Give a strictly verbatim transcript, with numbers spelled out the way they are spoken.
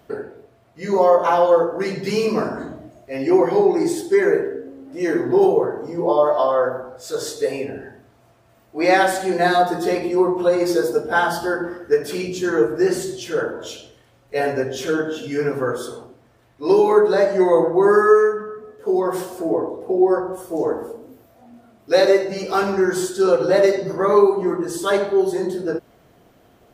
You are our Redeemer. And your Holy Spirit, dear Lord, you are our sustainer. We ask you now to take your place as the pastor, the teacher of this church and the church universal. Lord, let your word pour forth, pour forth. Let it be understood. Let it grow your disciples into the